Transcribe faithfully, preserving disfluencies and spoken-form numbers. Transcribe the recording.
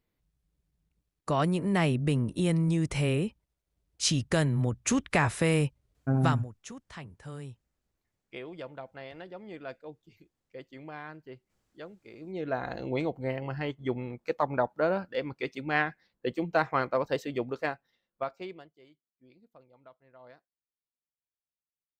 Có những ngày bình yên như thế, chỉ cần một chút cà phê à. và một chút thảnh thơi. Kiểu giọng đọc này nó giống như là câu chuyện kể chuyện ma anh chị. Giống kiểu như là Nguyễn Ngọc Ngạn mà hay dùng cái tông đọc đó, đó để mà kể chuyện ma, thì chúng ta hoàn toàn có thể sử dụng được ha. Và khi mà anh chị chuyển cái phần giọng đọc này rồi á,